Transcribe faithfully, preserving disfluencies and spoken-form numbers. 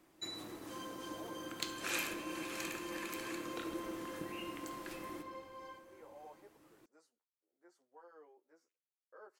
We are all hypocrites. This this world, this earth